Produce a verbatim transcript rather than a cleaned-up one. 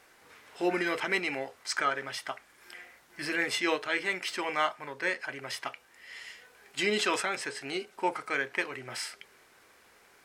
葬りのためにも使われました。いずれにしよう大変貴重なものでありました。じゅうに章さん節にこう書かれております。